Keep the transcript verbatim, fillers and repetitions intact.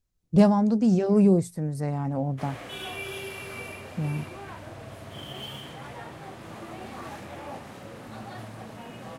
Devamlı bir yağıyor üstümüze yani oradan. Yani